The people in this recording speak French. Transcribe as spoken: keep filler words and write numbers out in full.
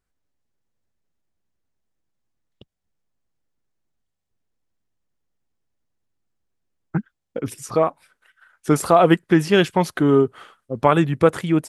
Ce sera, ce sera avec plaisir et je pense que euh, parler du patriotisme